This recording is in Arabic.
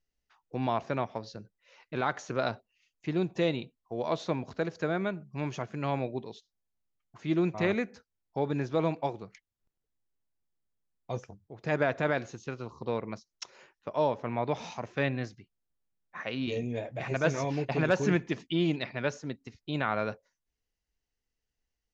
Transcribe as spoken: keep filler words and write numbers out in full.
هم عارفينها وحافظينها. العكس بقى، في لون تاني هو اصلا مختلف تماما، هم مش عارفين ان هو موجود اصلا. وفي لون اه تالت هو بالنسبه لهم اخضر، اصلا. وتابع تابع لسلسله الخضار مثلا. فاه فالموضوع حرفيا نسبي حقيقي. يعني احنا بحس ان بس هو ممكن احنا بس يكون. متفقين احنا بس متفقين على ده.